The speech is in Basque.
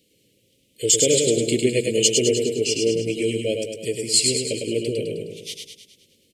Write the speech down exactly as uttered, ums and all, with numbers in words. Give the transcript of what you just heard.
Euskarazko Wikipediak noizko lortuko zuen milioi bat edizio kalkulatu gabe dago.